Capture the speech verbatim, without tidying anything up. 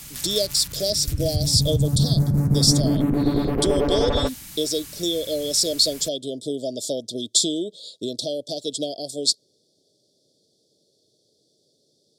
D X Plus glass over top this time. Durability is a clear area Samsung tried to improve on the Fold three two. The entire package now offers